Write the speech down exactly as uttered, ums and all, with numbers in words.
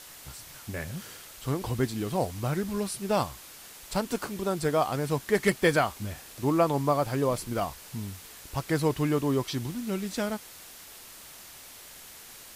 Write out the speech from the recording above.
네. 저는 겁에 질려서 엄마를 불렀습니다. 잔뜩 흥분한 제가 안에서 꽥꽥대자 네. 놀란 엄마가 달려왔습니다. 음. 밖에서 돌려도 역시 문은 열리지 않았...